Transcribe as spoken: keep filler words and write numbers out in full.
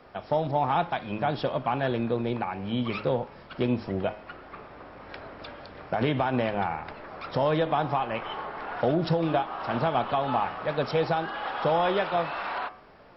嗱，放放下突然間削一板咧，令到你難以亦都應付㗎。嗱，呢板靚啊！再一板發力，好衝㗎！陳生話夠埋一個車身，再一個。